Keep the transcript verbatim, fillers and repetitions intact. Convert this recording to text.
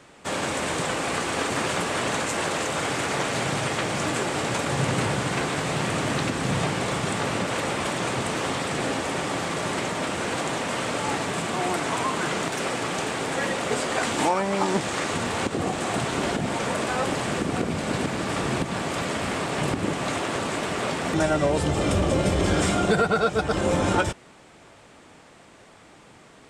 Morning. Meiner Nase.